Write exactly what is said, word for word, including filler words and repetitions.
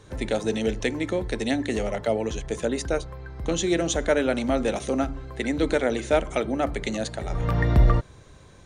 prácticas de nivel técnico que tenían que llevar a cabo los especialistas, consiguieron sacar el animal de la zona teniendo que realizar alguna pequeña escalada.